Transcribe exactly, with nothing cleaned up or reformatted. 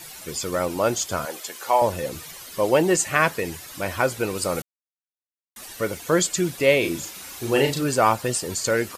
it was around lunchtime, to call him. But when this happened, my husband was on a... For the first two days, he went into his office and started